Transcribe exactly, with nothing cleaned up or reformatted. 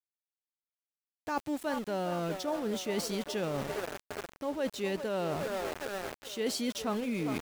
大部分的中文学习者都会觉得学习成语